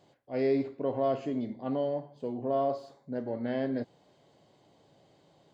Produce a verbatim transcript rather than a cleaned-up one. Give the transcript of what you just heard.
a jejich prohlášením ano, souhlas nebo ne.